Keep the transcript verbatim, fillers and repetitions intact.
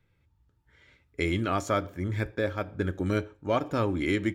එයින් ආසාදිතින් හැත්තෑ හත් දෙනෙකුම වාර්තා වූයේ